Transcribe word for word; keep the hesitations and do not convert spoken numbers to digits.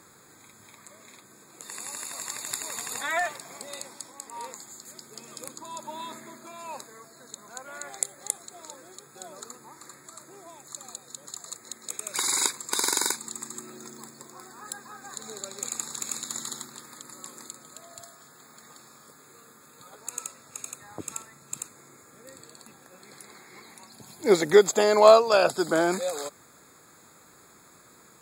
It was a good stand while it lasted, man.